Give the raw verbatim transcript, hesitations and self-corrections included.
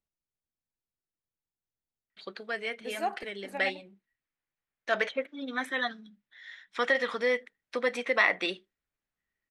الخطوبة ديت هي بالظبط ممكن اللي زي ما تبين. طب بتحسي مثلا فترة الخطوبة الخطوبة دي تبقى قد ايه؟